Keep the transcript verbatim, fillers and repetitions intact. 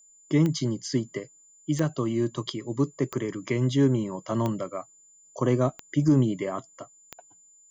現地に着いて、いざという時おぶってくれる原住民を頼んだが、これがピグミーであった。